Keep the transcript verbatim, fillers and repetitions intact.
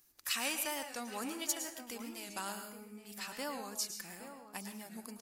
가해자였던 원인을 찾았기 때문에 마음이 가벼워질까요? 아니면 혹은